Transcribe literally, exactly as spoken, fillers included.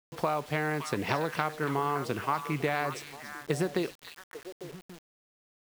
snowplow parents and helicopter moms and hockey dads is that they